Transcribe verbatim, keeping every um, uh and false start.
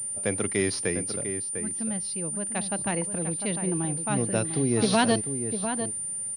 pentru că este aici. Pentru că este aici. Mulțumesc și eu. Văd că așa tare strălucești, bine mai în față. Nu, dar tu ești. Te vadă, te vadă